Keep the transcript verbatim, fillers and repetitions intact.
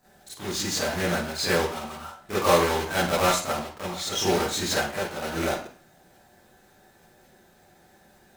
tuli sisään elämän seuraamana, joka oli ollut häntä vastaanottamassa suuren sisäänkäytävän ylällä.